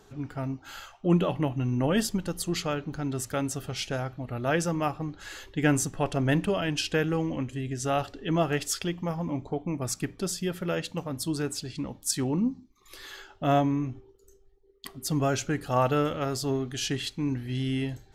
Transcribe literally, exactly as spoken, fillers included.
kann und auch noch ein Noise mit dazu schalten kann, das Ganze verstärken oder leiser machen, die ganze Portamento-Einstellung und wie gesagt immer Rechtsklick machen und gucken, was gibt es hier vielleicht noch an zusätzlichen Optionen. Ähm, zum Beispiel gerade äh, so Geschichten wie